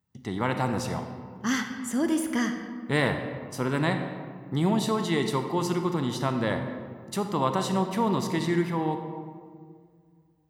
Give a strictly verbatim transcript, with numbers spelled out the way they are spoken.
って言われたんですよ。あ、そうですか。ええ、それでね、日本商事へ直行することにしたんで、ちょっと私の今日のスケジュール表を。